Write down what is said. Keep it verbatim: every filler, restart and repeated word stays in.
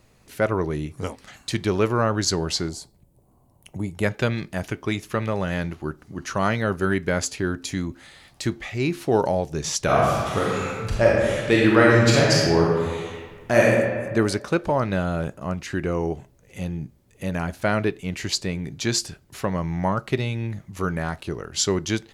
federally no. to deliver our resources. We get them ethically from the land. We're we're trying our very best here to to pay for all this stuff that, that you're writing checks for. Uh, there was a clip on uh, on Trudeau, and and I found it interesting just from a marketing vernacular. So just